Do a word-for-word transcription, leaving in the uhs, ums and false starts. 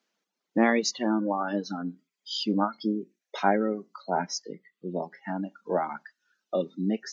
Marystown lies on hummocky pyroclastic volcanic rock of mixed